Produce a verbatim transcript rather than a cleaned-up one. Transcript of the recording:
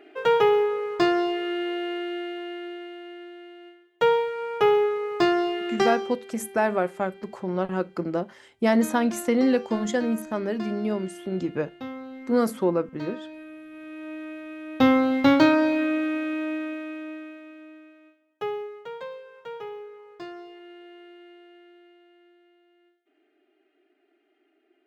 Güzel podcast'ler var farklı konular hakkında. Yani sanki seninle konuşan insanları dinliyormuşsun gibi. Bu nasıl olabilir?